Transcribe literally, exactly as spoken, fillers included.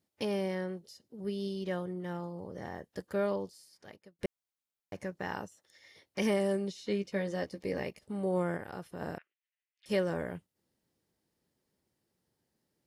and we don't know that the girl's like a psychopath, and she turns out to be like more of a killer.